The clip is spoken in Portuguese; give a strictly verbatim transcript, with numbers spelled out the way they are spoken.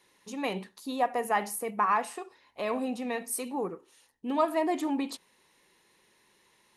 rendimento, que apesar de ser baixo, é um rendimento seguro. Numa venda de um Bitcoin,